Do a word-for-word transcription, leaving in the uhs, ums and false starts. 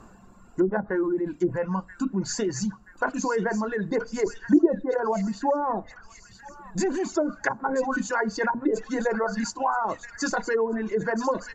Yo a fait l'événement, tout le monde saisi. Parce que son événement, le défier, liberté les lois de l'histoire. dix-huit cent quatre, la révolution haïtienne a défié les lois de l'histoire. C'est ça que fait l'événement.